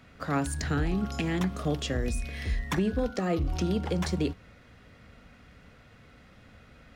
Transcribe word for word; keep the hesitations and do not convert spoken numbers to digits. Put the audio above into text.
across time and cultures. We will dive deep into the